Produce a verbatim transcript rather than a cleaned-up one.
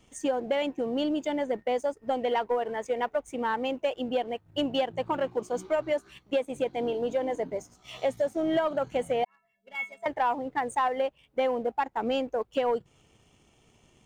de veintiún mil millones de pesos, donde la gobernación aproximadamente invierte, invierte con recursos propios diecisiete mil millones de pesos. Esto es un logro que se da gracias al trabajo incansable de un departamento que hoy